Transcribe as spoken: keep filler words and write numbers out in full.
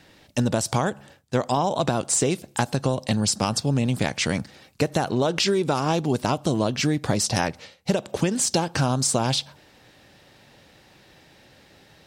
And the best part? They're all about safe, ethical, and responsible manufacturing. Get that luxury vibe without the luxury price tag. Hit up quince.com slash